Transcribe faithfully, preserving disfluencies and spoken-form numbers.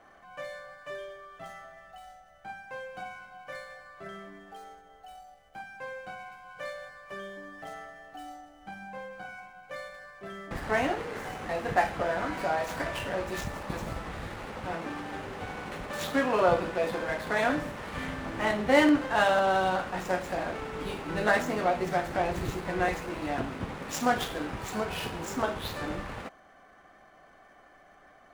Crayon, okay, the background, so I scratch, I just, just um, scribble all over the place with the wax crayon. And then uh, I start to, you, the nice thing about these wax crayons is you can nicely um, smudge them, smudge and smudge them.